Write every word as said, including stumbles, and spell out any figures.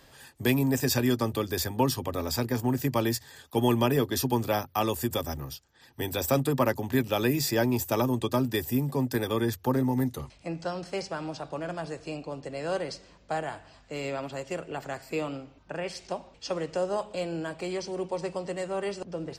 ven innecesario tanto el desembolso para las arcas municipales como el mareo que supondrá a los ciudadanos. Mientras tanto, y para cumplir la ley, se han instalado un total de cien contenedores por el momento. Entonces vamos a poner más de cien contenedores para, eh, vamos a decir, la fracción resto, sobre todo en aquellos grupos de contenedores donde